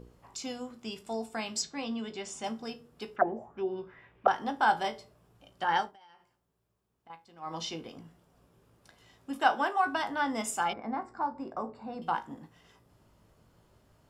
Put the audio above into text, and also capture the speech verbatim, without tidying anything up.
to the full frame screen, you would just simply depress the button above it, dial back, back to normal shooting. We've got one more button on this side, and that's called the OK button.